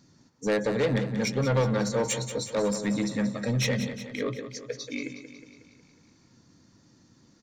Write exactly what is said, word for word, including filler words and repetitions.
За это время международное сообщество стало свидетелем окончания периода деспотии.